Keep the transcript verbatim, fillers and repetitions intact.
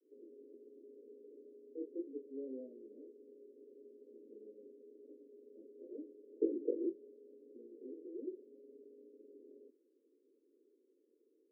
कुछ लिखने में